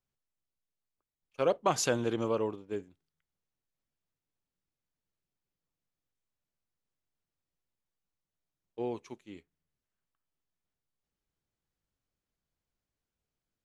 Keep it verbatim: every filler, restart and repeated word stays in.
Şarap mahzenleri mi var orada dedin? Oo, çok iyi.